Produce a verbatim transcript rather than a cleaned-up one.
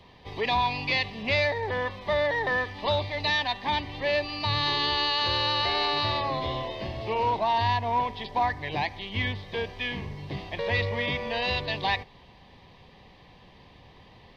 We don't get nearer, further, closer than a country mile. So why don't you spark me like you used to do and say sweet nothings like